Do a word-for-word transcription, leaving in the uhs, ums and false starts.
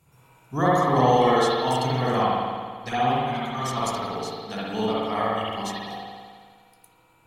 Rock crawlers often run up, down and across obstacles that would appear impossible.